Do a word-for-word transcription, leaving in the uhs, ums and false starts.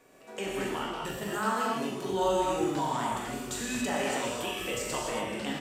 Everyone, the finale will blow your mind with two days of Geekfest top end and